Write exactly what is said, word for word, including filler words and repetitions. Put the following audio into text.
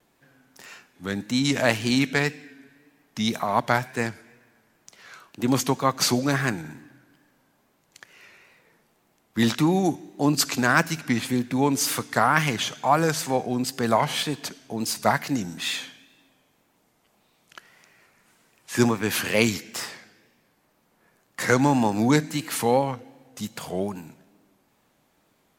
Wenn die erheben, die arbeiten. Und die wir es hier gerade gesungen haben. Weil du uns gnädig bist, weil du uns vergeben hast, alles, was uns belastet, uns wegnimmst, sind wir befreit. Kommen wir mutig vor die Thron.